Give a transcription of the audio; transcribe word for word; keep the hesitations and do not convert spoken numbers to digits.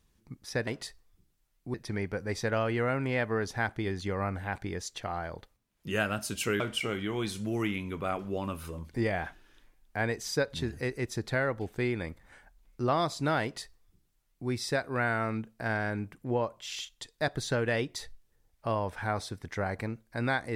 said it to me, but they said, oh, you're only ever as happy as your unhappiest child. Yeah, that's a true. So true. You're always worrying about one of them. Yeah. And it's such a, it, it's a terrible feeling. Last night, we sat round and watched episode eight of House of the Dragon, and that